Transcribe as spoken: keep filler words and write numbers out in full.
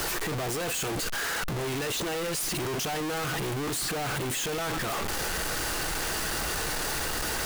chyba zewsząd, bo i leśna jest, i ruczajna, i górska, i wszelaka.